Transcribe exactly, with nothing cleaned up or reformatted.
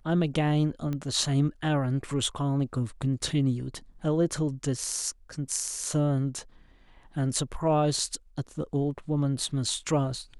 I'm again on the same errand, Raskolnikov continued, a little disconcerted and surprised at the old woman's mistrust.